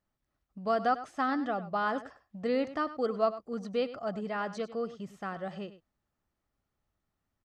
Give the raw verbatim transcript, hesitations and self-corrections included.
बदक्सान र बाल्ख दृढतापूर्वक उज्बेक अधिराज्यको हिस्सा रहे।